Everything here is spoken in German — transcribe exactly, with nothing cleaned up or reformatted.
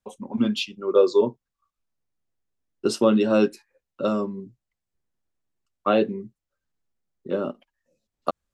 auf ein Unentschieden oder so. Das wollen die halt ähm, beiden. Ja.